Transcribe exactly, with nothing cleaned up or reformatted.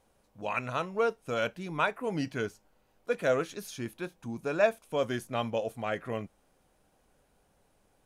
one hundred thirty micrometers. The carriage is shifted to the left for this number of microns.